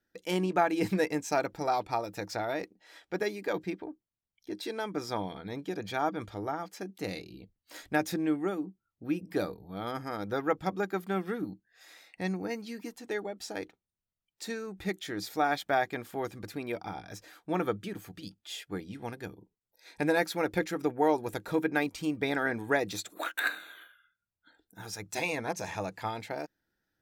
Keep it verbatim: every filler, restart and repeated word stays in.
anybody in the inside of Palau politics, all right? But there you go, people. Get your numbers on and get a job in Palau today. Now to Nauru we go, uh-huh, the Republic of Nauru. And when you get to their website, two pictures flash back and forth in between your eyes. One of a beautiful beach where you want to go. And the next one, a picture of the world with a covid nineteen banner in red, just... I was like, damn, that's a hella contrast.